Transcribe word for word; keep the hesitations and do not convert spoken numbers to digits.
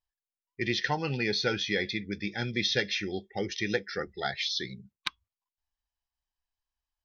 It is commonly associated with the ambisexual post-electroclash scene.